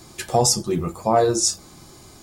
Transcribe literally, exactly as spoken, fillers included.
which possibly requires